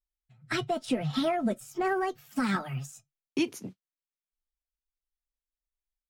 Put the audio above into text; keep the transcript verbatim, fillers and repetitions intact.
I bet your hair would smell like flowers. It's...